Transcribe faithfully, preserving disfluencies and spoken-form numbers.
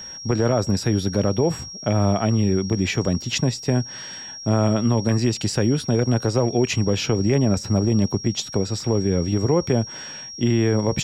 Были разные союзы городов, они были еще в античности, но Ганзейский союз, наверное, оказал очень большое влияние на становление купеческого сословия в Европе. И вообще